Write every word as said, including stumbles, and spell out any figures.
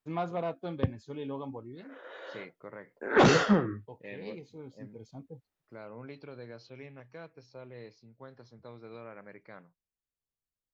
¿Es más barato en Venezuela y luego en Bolivia? Sí, correcto. Ok, en, eso es en, interesante. Claro, un litro de gasolina acá te sale cincuenta centavos de dólar americano.